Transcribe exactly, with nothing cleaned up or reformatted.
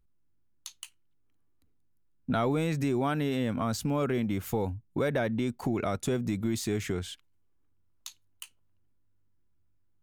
Na Wednesday one a m and small rain dey fall. Weather dey cool at twelve degrees Celsius.